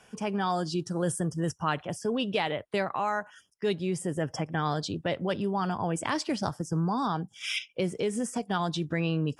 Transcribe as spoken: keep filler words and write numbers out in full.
technology to listen to this podcast. So we get it. There are good uses of technology, but what you want to always ask yourself as a mom is, is this technology bringing me